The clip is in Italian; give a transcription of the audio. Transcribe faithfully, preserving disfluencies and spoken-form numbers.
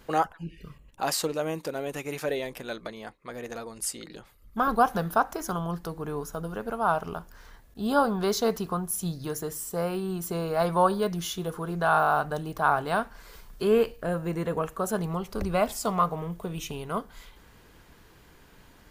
Una, assolutamente una meta che rifarei anche l'Albania, magari te la consiglio. Ma guarda, infatti sono molto curiosa, dovrei provarla. Io invece ti consiglio, se sei, se hai voglia di uscire fuori da- dall'Italia e eh, vedere qualcosa di molto diverso, ma comunque vicino,